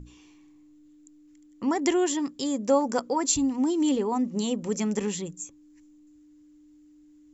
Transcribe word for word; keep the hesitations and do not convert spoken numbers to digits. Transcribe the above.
Мы дружим и долго очень мы миллион дней будем дружить.